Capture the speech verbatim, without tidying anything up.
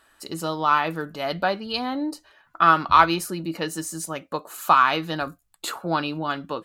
is alive or dead by the end. Um, obviously, because this is like book five in a twenty-one book